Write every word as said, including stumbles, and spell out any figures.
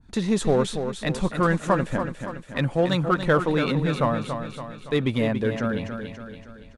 to his horse and took her in front of him, and holding her carefully in his arms, they began their journey.